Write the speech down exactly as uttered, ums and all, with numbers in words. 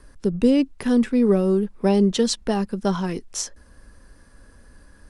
The big country road ran just back of the heights.